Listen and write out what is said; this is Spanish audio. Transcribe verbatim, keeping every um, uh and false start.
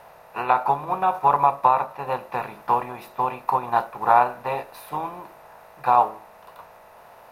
La comuna forma parte del territorio histórico y natural de Sundgau.